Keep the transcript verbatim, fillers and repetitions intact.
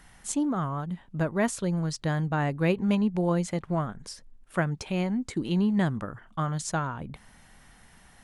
Seem odd, but wrestling was done by a great many boys at once, from ten to any number on a side.